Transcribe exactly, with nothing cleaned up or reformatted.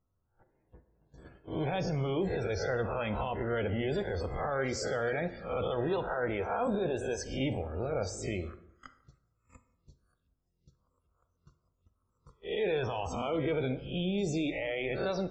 Who hasn't moved as they started playing copyrighted music? There's a party starting. But the real party is, how good is this keyboard? Let us see. It is awesome. I would give it an easy A. It doesn't